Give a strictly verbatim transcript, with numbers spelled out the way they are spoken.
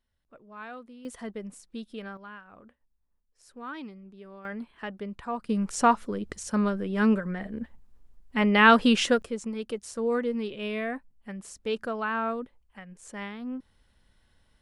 But while these had been speaking aloud, Swinenbjorn had been talking softly to some of the younger men, and now he shook his naked sword in the air and spake aloud and sang.